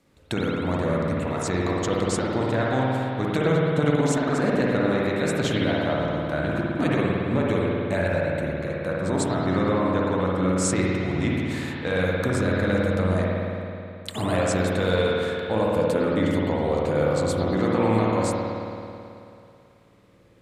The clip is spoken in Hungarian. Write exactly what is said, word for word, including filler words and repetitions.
török-magyar diplomáciai kapcsolatok szempontjából, hogy Török, Törökország az egyetlen, amelyik egy vesztes világháború után nagyon, nagyon elverik őket. Tehát az Oszmán Birodalom gyakorlatilag széthullik, Közel-Keletet, amely, amely azért alapvetően a birtoka volt az Oszmán Birodalomnak, azt